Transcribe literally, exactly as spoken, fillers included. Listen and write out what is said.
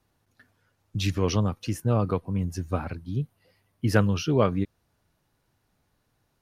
Dziwożona wcisnęła go pomiędzy wargi i zanurzyła w jego